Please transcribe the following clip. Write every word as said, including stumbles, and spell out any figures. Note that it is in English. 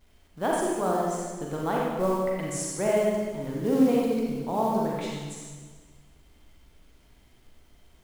Thus it was that the light broke and spread and illuminated in all directions.